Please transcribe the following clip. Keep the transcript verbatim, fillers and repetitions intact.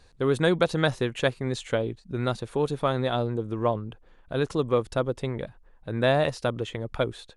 There was no better method of checking this trade than that of fortifying the island of the Ronde, a little above Tabatinga, and there establishing a post.